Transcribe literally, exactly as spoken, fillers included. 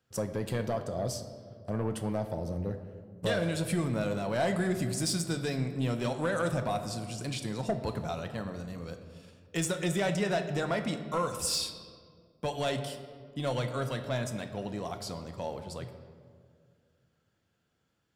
It's like they can't talk to us. I don't know which one that falls under. But yeah, I mean, there's a few of them that are that way. I agree with you because this is the thing, you know, the rare earth hypothesis, which is interesting. There's a whole book about it. I can't remember the name of it. Is the, is the idea that there might be Earths, but like, you know, like Earth-like planets in that Goldilocks zone they call it, which is like